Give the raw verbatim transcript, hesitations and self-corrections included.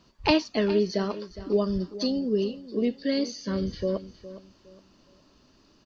As a result, Wang Jingwei replaced Sun Fo.